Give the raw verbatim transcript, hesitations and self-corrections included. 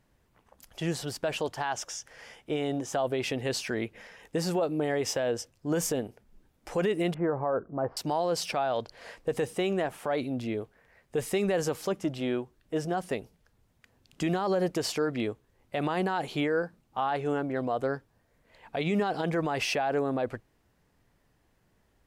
to do some special tasks in salvation history. This is what Mary says, "Listen, put it into your heart, my smallest child, that the thing that frightened you, the thing that has afflicted you, is nothing. Do not let it disturb you. Am I not here, I who am your mother? Are you not under my shadow and my protection?